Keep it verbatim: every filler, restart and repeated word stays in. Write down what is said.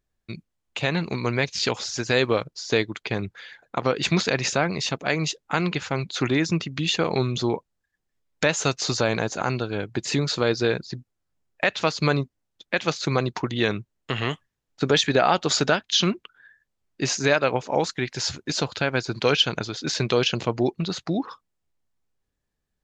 kennen und man merkt sich auch se- selber sehr gut kennen. Aber ich muss ehrlich sagen, ich habe eigentlich angefangen zu lesen, die Bücher, um so besser zu sein als andere, beziehungsweise sie etwas mani etwas zu manipulieren. Mhm. Zum Beispiel der Art of Seduction ist sehr darauf ausgelegt, das ist auch teilweise in Deutschland, also es ist in Deutschland verboten, das Buch.